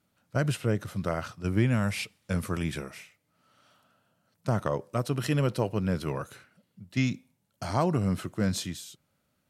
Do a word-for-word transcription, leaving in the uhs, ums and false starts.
Wij bespreken vandaag de winnaars en verliezers. Taco, laten we beginnen met Talpa Network. Die houden hun frequenties